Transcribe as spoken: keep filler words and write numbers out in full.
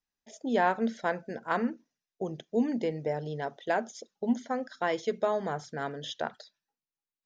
In den letzten Jahren fanden am und um den Berliner Platz umfangreiche Baumaßnahmen statt.